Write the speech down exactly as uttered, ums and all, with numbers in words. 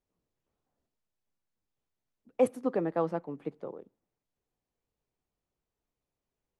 Esto es lo que me causa conflicto, güey.